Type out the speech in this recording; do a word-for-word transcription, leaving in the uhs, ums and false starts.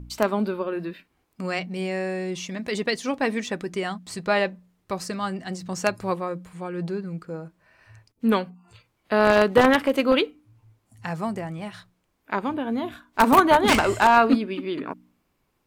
juste avant de voir le deux. Ouais, mais euh, je suis même pas, j'ai pas, toujours pas vu le Chapeauté un. C'est pas la, forcément indispensable pour, avoir, pour voir le deux, donc... Euh... Non. Euh, dernière catégorie ? Avant-dernière. Avant-dernière ? Avant-dernière ? Bah, ah oui, oui, oui.